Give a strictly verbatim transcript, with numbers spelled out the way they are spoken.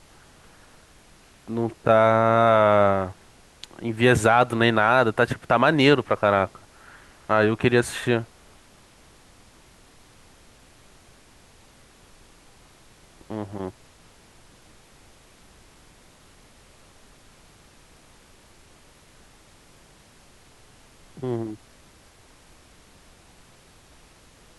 Não tá enviesado nem nada, tá tipo, tá maneiro pra caraca. Aí eu queria assistir. Uhum. Uhum.